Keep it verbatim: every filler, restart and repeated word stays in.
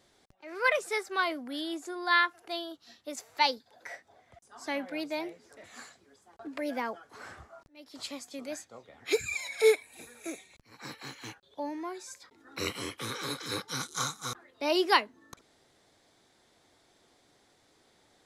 Everybody says my weasel laugh thing is fake. So breathe in, breathe out. Make your chest do this. Almost. There you go.